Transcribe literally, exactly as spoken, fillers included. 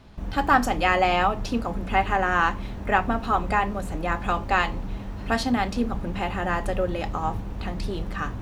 ถ้าตามสัญญาแล้วทีมของคุณแพรธารารับมาพร้อมกันหมดสัญญาพร้อมกันเพราะฉะนั้นทีมของคุณแพรธาราจะโดนเลย์ออฟทั้งทีมค่ะ